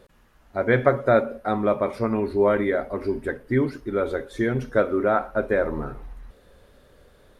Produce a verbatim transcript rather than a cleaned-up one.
Haver pactat amb la persona usuària els objectius i les accions que durà a terme.